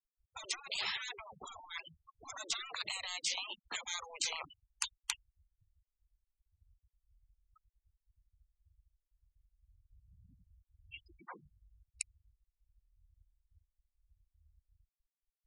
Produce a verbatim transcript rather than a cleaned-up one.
o jooɗi haa dow korowal oɗo janga ɗereji habaruji